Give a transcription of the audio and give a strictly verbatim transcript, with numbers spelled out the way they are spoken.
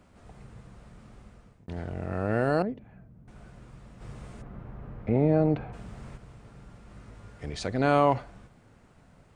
All right. And any second now.